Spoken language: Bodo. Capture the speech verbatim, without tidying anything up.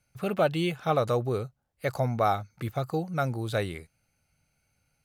फोरबादि हालतआवबो एखम्बा बिफाखौ नांगौ जायो।